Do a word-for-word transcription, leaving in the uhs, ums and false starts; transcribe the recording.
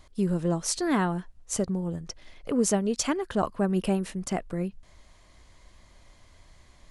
"You have lost an hour," said Morland. "It was only ten o'clock when we came from Tetbury."